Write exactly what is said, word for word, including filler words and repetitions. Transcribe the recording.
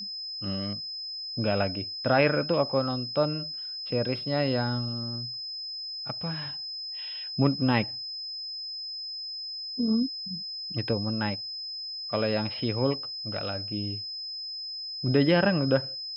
Hmm, nggak lagi. Terakhir itu aku nonton seriesnya yang apa? Moon Knight. Hmm. Itu Moon Knight. Kalau yang She-Hulk nggak lagi. Udah jarang udah.